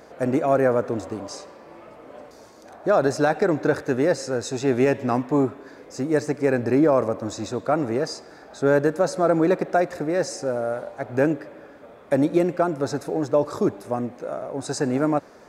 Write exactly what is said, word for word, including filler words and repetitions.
in die area wat ons diens. Ja, dis lekker om terug te wees. Soos jy weet, Nampo is die eerste keer in drie jaar wat ons hier so kan wees. So dit was maar 'n moeilike tyd gewees. Uh, ek dink aan die een kant was dit vir ons dalk goed, want uh, ons is 'n nuwe